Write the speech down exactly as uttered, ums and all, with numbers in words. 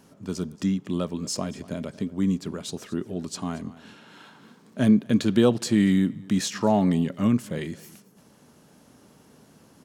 there's a deep level inside you that I think we need to wrestle through all the time. And and to be able to be strong in your own faith